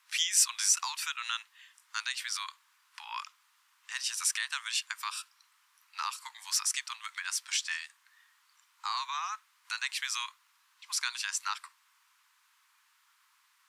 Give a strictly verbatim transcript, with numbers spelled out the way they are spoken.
Piece und dieses Outfit und dann, dann denke ich mir so, boah, hätte ich jetzt das Geld, dann würde ich einfach nachgucken, wo es das gibt und würde mir das bestellen. Aber dann denke ich mir so, ich muss gar nicht erst nachgucken.